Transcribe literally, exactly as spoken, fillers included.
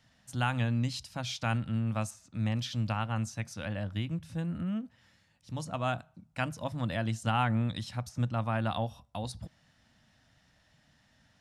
lange nicht verstanden, was Menschen daran sexuell erregend finden. Ich muss aber ganz offen und ehrlich sagen, ich habe es mittlerweile auch ausprobiert.